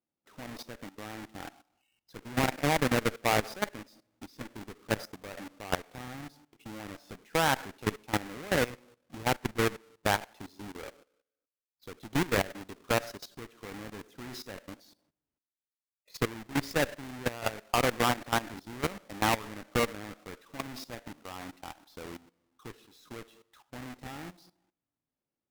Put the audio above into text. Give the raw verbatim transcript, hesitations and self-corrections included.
twenty second grind time. So if you want to add another five seconds, you simply would press the button five times. If you want to subtract or take time away, you have to go back to zero. So to do that, you would press the switch for another three seconds. So we reset the uh, auto grind time to zero, and now we're going to program it for a twenty second grind time. So we push the switch twenty times,